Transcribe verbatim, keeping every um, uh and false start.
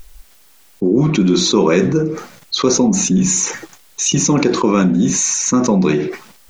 Route de Sorède, soixante-six, six cent quatre-vingt-dix Saint-André